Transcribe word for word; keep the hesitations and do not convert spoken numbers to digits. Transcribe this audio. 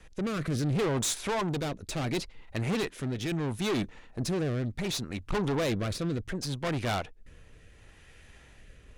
The markers and heralds thronged about the target and hid it from the general view until they were impatiently pulled away by some of the prince's bodyguard.